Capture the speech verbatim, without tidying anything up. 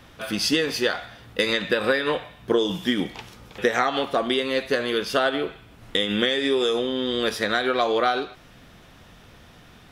eficiencia en el terreno productivo. Dejamos también este aniversario en medio de un escenario laboral